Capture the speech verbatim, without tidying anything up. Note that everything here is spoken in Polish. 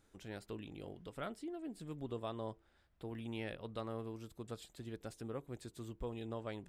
łączenia z tą linią do Francji, no więc wybudowano tą linię, oddano do użytku w dwa tysiące dziewiętnastym roku, więc jest to zupełnie nowa